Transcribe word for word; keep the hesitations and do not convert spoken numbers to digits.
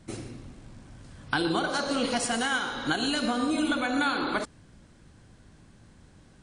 അൽ മർഅത്തുൽ ഹസന, നല്ല ഭംഗിയുള്ള പെണ്ണാണ്.